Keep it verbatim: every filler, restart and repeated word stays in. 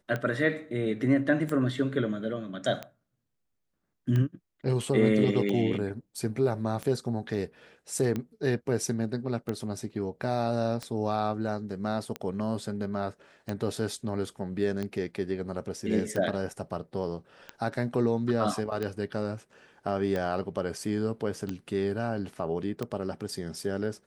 Al parecer eh, tenía tanta información que lo mandaron a matar. Ujú. Es usualmente lo que Eh, ocurre. Siempre las mafias como que se, eh, pues se meten con las personas equivocadas o hablan de más o conocen de más. Entonces no les conviene que, que lleguen a la presidencia para exacto. destapar todo. Acá en Colombia hace Ajá. varias décadas había algo parecido, pues el que era el favorito para las presidenciales